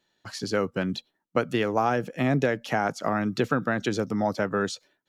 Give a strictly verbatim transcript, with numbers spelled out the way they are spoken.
box is opened, but the alive and dead cats are in different branches of the multiverse,